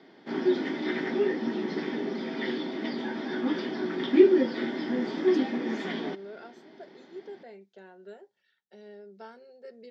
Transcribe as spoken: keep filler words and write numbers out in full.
Aslında iyi de denk geldi. Eee, ben de bir